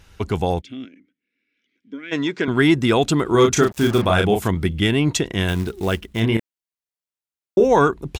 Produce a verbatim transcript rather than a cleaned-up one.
book of all time. Brian, you can read The Ultimate Road Trip Through the Bible from beginning to end like any, or